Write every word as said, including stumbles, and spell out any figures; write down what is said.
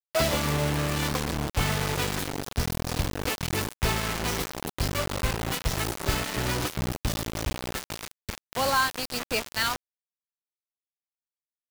Olá, amigo internauta.